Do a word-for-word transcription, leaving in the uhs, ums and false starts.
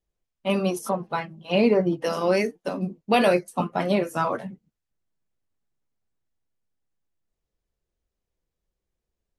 en mis compañeros y todo esto. Bueno, ex compañeros ahora.